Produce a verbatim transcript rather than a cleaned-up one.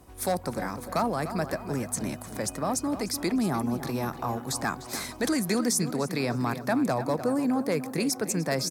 Fotogrāfu kā laikmeta liecinieku festivāls notiks pirmajā un otrajā augustā. Bet līdz divdesmit otrajam martam Daugavpilī notiek trīspadsmitais